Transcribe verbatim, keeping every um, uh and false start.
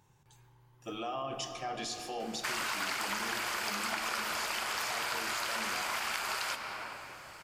The large caudiciform species were moved from the mountains south of Australia.